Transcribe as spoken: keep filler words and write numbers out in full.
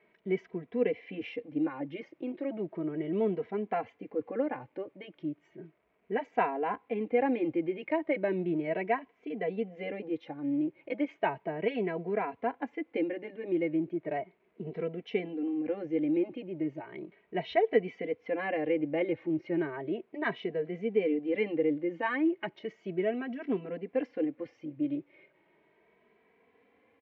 Le sculture Fish di Magis introducono nel mondo fantastico e colorato dei kids. La sala è interamente dedicata ai bambini e ai ragazzi dagli zero ai dieci anni ed è stata reinaugurata a settembre del duemilaventitré, introducendo numerosi elementi di design. La scelta di selezionare arredi belli e funzionali nasce dal desiderio di rendere il design accessibile al maggior numero di persone possibili.